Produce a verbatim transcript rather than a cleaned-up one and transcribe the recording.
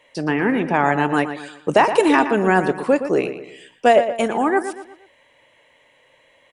in my earning power. And I'm like, well, that can happen rather quickly. But in order